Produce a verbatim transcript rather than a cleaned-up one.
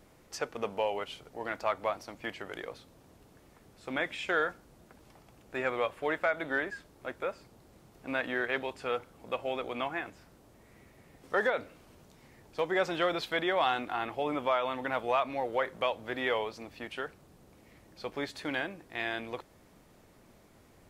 tip of the bow, which we're going to talk about in some future videos. So make sure that you have about forty-five degrees like this, and that you're able to, to hold it with no hands. Very good. So hope you guys enjoyed this video on, on holding the violin. We're going to have a lot more white belt videos in the future. So please tune in and look.